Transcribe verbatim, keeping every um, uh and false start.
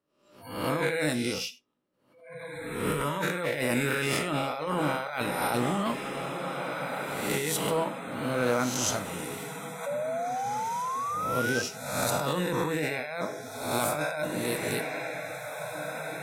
Dios. No creo que haya ni religión, alguno, esto no le levanta un sentido. Por Dios, ¿hasta dónde puede llegar la falta de